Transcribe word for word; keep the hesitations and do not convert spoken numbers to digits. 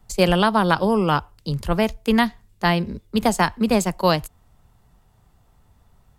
siellä lavalla olla introverttina? Tai mitä sä, miten sä koet?